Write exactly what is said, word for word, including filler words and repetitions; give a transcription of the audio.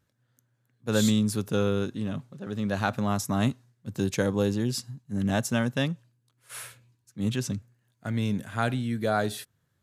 But that means with the, you know, with everything that happened last night with the Trailblazers and the Nets and everything, it's going to be interesting. I mean, how do you guys